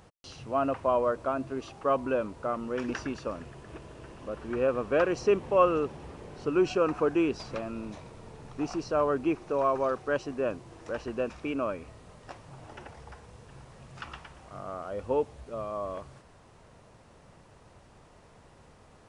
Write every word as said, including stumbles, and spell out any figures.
one of our country's problem come rainy season. But we have a very simple solution for this, and this is our gift to our President, President Pinoy. Uh, I hope uh,